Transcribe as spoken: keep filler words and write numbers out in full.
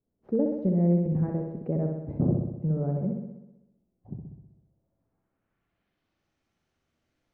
less generic and harder to get up and running.